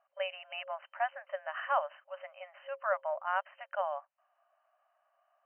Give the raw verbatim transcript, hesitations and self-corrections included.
Lady Mabel's presence in the house was an insuperable obstacle.